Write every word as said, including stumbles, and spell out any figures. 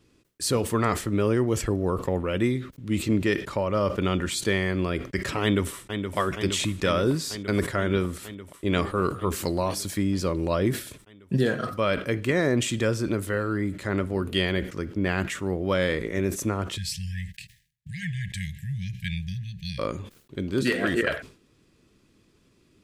So if we're not familiar with her work already, we can get caught up and understand like the kind of kind of art that she does and the kind of, you know, her, her philosophies on life. Yeah. But again, she does it in a very kind of organic, like natural way. And it's not just like, I need to grow up and blah, blah, blah. In this yeah, brief, yeah.